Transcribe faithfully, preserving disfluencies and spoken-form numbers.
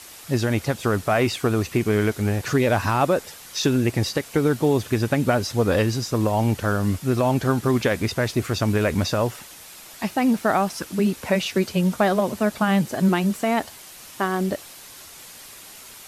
Is there any tips or advice for those people who are looking to create a habit so that they can stick to their goals? Because I think that's what it is. It's the long-term, the long-term project, especially for somebody like myself. I think for us, we push routine quite a lot with our clients and mindset. And